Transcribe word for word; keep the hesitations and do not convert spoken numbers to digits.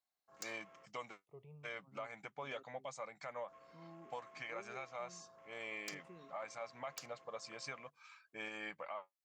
eh, donde eh, la gente podía como pasar en canoa, porque gracias a esas, eh, a esas máquinas, por así decirlo, eh,